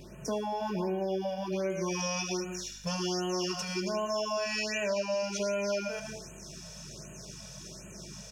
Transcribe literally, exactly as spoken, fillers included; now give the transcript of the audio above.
ton nom de gloire, maintenant et à jamais.